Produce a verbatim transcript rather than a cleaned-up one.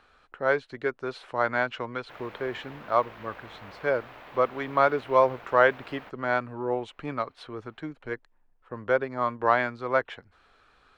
tries to get this financial misquotation out of Murchison's head, but we might as well have tried to keep the man who rolls peanuts with a toothpick from betting on Bryan's election.